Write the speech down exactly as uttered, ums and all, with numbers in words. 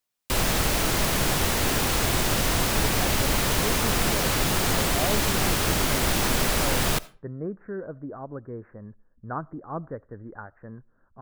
The nature of the obligation, not the object of the action,